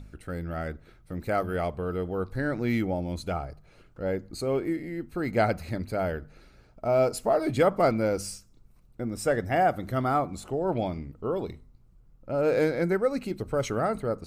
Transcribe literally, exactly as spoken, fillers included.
train ride from Calgary, Alberta, where apparently you almost died, right? So you're pretty goddamn tired. Uh, Sparta jump on this in the second half and come out and score one early. Uh, and, and they really keep the pressure on throughout the